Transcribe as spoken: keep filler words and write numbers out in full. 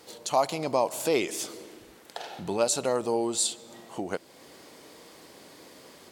talking about faith. Blessed are those who have